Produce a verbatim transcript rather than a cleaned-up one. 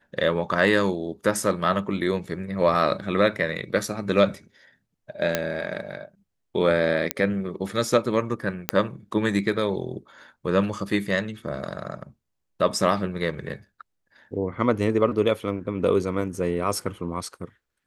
آه، واقعية وبتحصل معانا كل يوم، فاهمني؟ هو خلي بالك يعني بيحصل لحد دلوقتي. آه وكان وفي نفس الوقت برضه كان فاهم كوميدي كده و... ودمه خفيف يعني. ف ده بصراحة فيلم جامد يعني. ومحمد هنيدي برضه ليه افلام جامده قوي زمان زي عسكر في المعسكر.